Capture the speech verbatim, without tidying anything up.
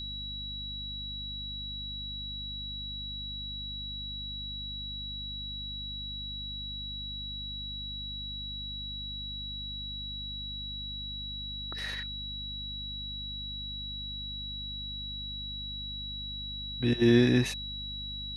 Mais